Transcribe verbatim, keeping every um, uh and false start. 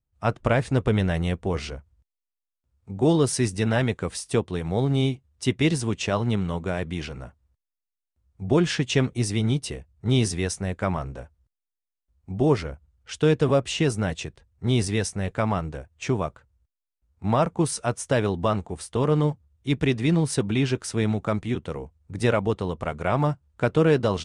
Отправь напоминание позже. Голос из динамиков с теплой молнией теперь звучал немного обиженно. Больше, чем «извините», неизвестная команда. Боже, что это вообще значит, неизвестная команда, чувак? Маркус отставил банку в сторону и придвинулся ближе к своему компьютеру, где работала программа, которая должна